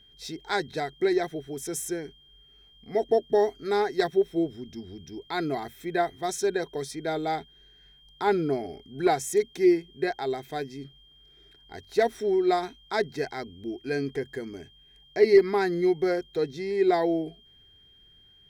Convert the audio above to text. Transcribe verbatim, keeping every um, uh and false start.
si adza kple yaƒoƒo sesẽ. Mɔkpɔkpɔ na yaƒoƒo ʋuduʋudu anɔ afi ɖa va se ɖe kɔsiɖa la anɔ blaasieke ɖe alafa dzi. Atsiaƒu la adze agbo le ŋkeke me eye manyo be tɔdzilawo